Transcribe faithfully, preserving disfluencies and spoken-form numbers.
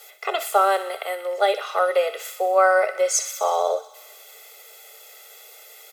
kind of fun and lighthearted for this fall.